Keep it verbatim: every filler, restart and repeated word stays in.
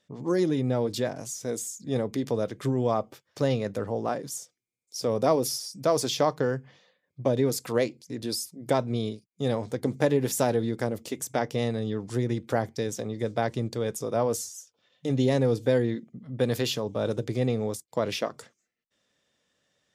really know jazz as, you know, people that grew up playing it their whole lives. So that was that was a shocker, but it was great. It just got me, you know, the competitive side of you kind of kicks back in and you really practice and you get back into it. So that was, in the end, it was very beneficial, but at the beginning it was quite a shock.